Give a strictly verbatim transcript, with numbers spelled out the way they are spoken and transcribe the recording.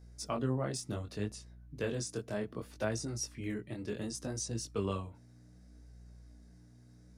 It's otherwise noted that is the type of Dyson sphere in the instances below.